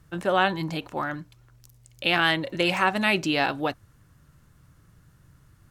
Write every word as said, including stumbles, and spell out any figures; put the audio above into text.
fill out an intake form, and they have an idea of what